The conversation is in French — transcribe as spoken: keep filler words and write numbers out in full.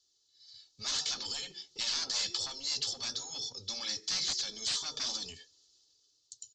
Marc Abru est un des premiers troubadours dont les textes nous soient parvenus.